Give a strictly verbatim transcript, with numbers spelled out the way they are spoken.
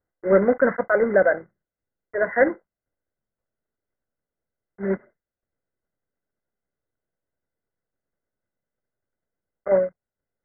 وممكن احط عليهم لبن كده. حلو ماشي. اه